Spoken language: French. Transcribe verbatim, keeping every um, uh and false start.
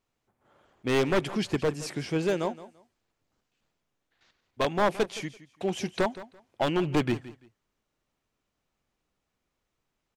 Mais moi, du coup, je t'ai pas dit ce que je faisais, non? Bah moi, en fait, je suis consultant en nom de bébé.